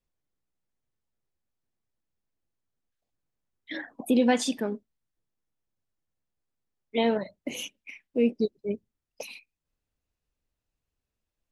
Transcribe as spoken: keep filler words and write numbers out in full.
C'est le Vatican. Ah ouais. Ok, ok.